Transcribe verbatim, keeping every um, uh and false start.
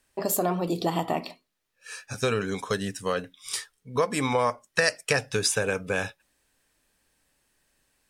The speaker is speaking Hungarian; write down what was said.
Köszönöm, hogy itt lehetek. Hát örülünk, hogy itt vagy. Gabi, ma te kettős szerepbe